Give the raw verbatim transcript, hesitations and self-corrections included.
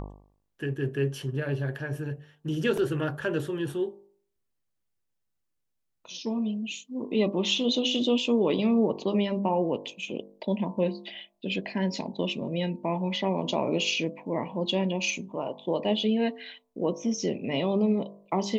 得得得请教一下，看是你就是什么看的说明书？说明书也不是，就是就是我，因为我做面包，我就是通常会就是看想做什么面包，然后上网找一个食谱，然后就按照食谱来做。但是因为我自己没有那么，而且